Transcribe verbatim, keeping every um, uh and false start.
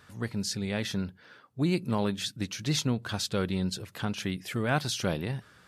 reconciliation, we acknowledge the traditional custodians of country throughout Australia